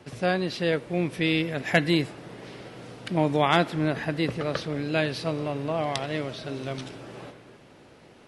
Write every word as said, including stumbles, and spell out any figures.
الثاني سيكون في الحديث، موضوعات من الحديث رسول الله صلى الله عليه وسلم.